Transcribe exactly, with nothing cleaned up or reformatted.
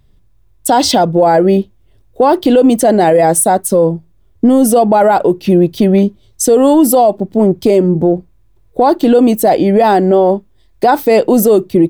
Tasha Buhari kwụọ kilomita narị asatọ n'ụzọ gbara okirikiri soro ụzọ ọpụpụ nke mbụ, kwụọ kilomita iri anọ gafee ụzọ okirikiri